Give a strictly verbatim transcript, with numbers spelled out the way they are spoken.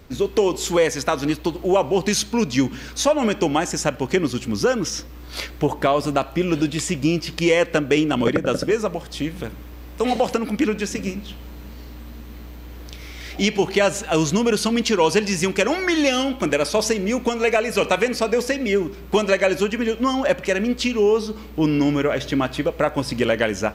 Todo, Suécia, Estados Unidos, todo, o aborto explodiu. Só não aumentou mais, você sabe por quê, nos últimos anos? Por causa da pílula do dia seguinte, que é também, na maioria das vezes, abortiva. Estão abortando com pílula do dia seguinte. E porque as, os números são mentirosos. Eles diziam que era um milhão, quando era só cem mil, quando legalizou. Está vendo? Só deu cem mil. Quando legalizou, diminuiu. Não, é porque era mentiroso o número, a estimativa, para conseguir legalizar.